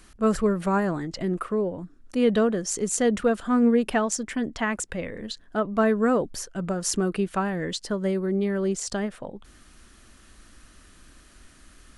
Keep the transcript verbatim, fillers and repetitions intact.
Both were violent and cruel. Theodotus is said to have hung recalcitrant taxpayers up by ropes above smoky fires till they were nearly stifled.